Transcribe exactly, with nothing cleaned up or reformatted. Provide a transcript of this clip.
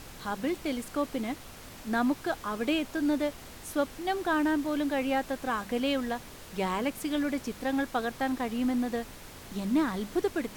Hubble ടെലിസ്കോപ്പിന് നമുക്ക് അവിടെ എത്തുന്നത് സ്വപ്നം കാണാൻ പോലും കഴിയാത്തത്ര അകലെയുള്ള ഗാലക്സികളുടെ ചിത്രങ്ങൾ പകർത്താൻ കഴിയുമെന്നത് എന്നെ അത്ഭുതപ്പെടുത്തി.